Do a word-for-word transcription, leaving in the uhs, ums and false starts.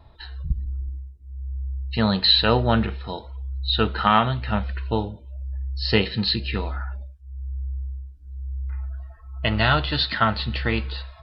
feeling so wonderful, so calm and comfortable, safe and secure. And now just concentrate